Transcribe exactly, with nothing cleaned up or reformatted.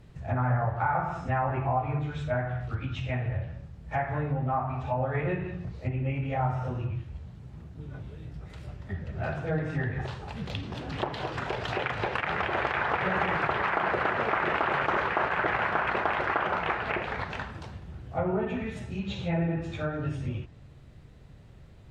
and I have now the audience respect for each candidate. Heckling will not be tolerated, and you may be asked to leave. That's very serious. I will introduce each candidate's turn to speak.